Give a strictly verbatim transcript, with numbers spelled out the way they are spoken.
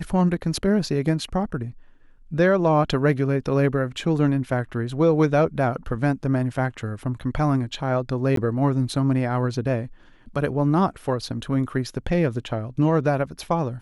They formed a conspiracy against property. Their law to regulate the labor of children in factories will without doubt prevent the manufacturer from compelling a child to labor more than so many hours a day, but it will not force him to increase the pay of the child, nor that of its father.